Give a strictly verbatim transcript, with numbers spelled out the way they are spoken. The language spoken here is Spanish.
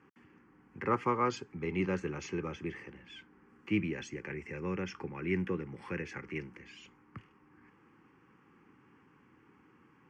Ráfagas venidas de las selvas vírgenes, tibias y acariciadoras como aliento de mujeres ardientes.